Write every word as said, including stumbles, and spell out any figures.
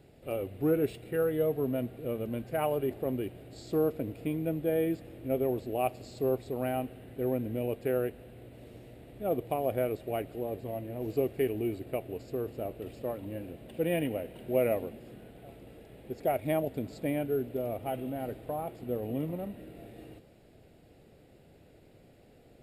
uh, British carryover men uh, the mentality from the serf and kingdom days. You know, there was lots of serfs around. They were in the military. You know, the pilot had his white gloves on. You know, it was okay to lose a couple of serfs out there starting the engine. But anyway, whatever. It's got Hamilton standard uh, hydromatic props. They're aluminum.